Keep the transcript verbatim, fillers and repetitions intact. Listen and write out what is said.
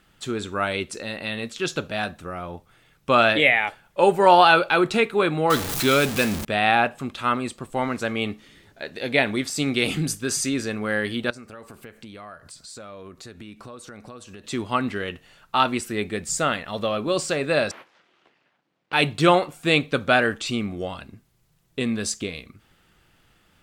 to his right, and, and it's just a bad throw. But yeah. overall, I, I would take away more good than bad from Tommy's performance. I mean, again, we've seen games this season where he doesn't throw for fifty yards. So to be closer and closer to two hundred, obviously a good sign. Although I will say this, I don't think the better team won in this game.